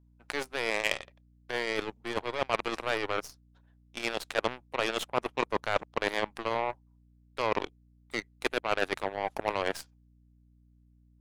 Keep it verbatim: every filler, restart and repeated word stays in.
que es de del videojuego de Marvel Rivals y nos quedaron por ahí unos cuantos por tocar. Por ejemplo, Thor, ¿qué, qué te parece? ¿Cómo, cómo lo ves?